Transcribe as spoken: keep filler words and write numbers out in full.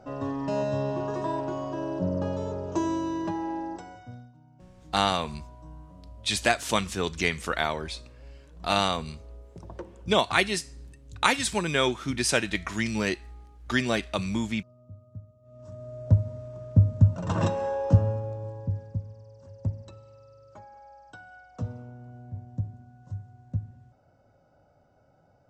Um, just that fun-filled game for hours. Um, no, I just, I just want to know who decided to greenlit, greenlight a movie.